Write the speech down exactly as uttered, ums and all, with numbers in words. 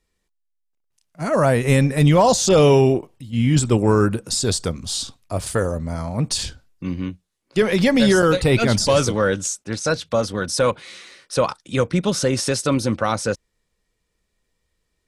All right. And, and you also use the word systems a fair amount. Mm-hmm. Give, give me There's your such, take on buzzwords. There's such buzzwords. So, so, you know, people say systems and process.